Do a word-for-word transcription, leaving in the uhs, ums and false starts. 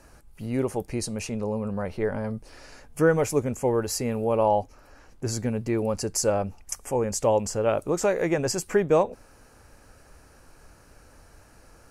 Beautiful piece of machined aluminum right here. I am very much looking forward to seeing what all this is going to do once it's uh, fully installed and set up. It looks like, again, this is pre-built.